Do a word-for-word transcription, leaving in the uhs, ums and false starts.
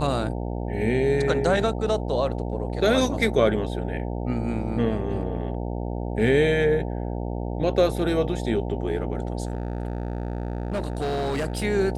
はい。へえ。確かに大学だとあるところ結構あ大りますね。学結構ありますよね。うんうんうんうんうん。うん。へえ。またそれはどうしてヨット部を選ばれたんですか？なんかこう野球